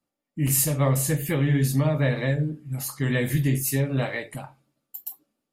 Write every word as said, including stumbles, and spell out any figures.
Il s'avançait furieusement vers elle lorsque la vue d'Étienne l'arrêta.